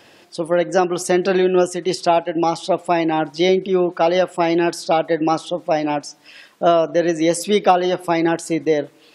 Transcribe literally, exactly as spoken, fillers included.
So for example, Central University started Master of Fine Arts, J N T U College of Fine Arts started Master of Fine Arts, uh, there is S V College of Fine Arts is there.